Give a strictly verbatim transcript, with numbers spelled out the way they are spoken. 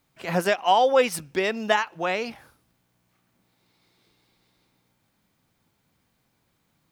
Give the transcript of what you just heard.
Has it always been that way?